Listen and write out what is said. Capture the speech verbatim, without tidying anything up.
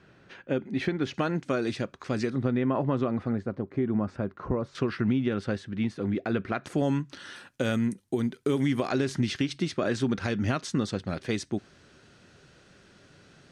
Ich finde es spannend, weil ich habe quasi als Unternehmer auch mal so angefangen, dass ich dachte, okay, du machst halt Cross-Social Media, das heißt, du bedienst irgendwie alle Plattformen ähm, und irgendwie war alles nicht richtig, war alles so mit halbem Herzen, das heißt, man hat Facebook,